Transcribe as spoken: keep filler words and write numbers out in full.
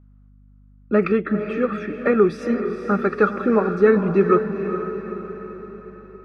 L'agriculture fut elle aussi un facteur primordial du développement.